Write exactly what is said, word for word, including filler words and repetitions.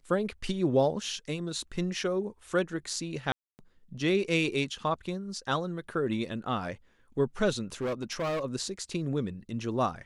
Frank P. Walsh, Amos Pinchot, Frederick C. Howe, J A H Hopkins, Alan McCurdy, and I were present throughout the trial of the sixteen women in July.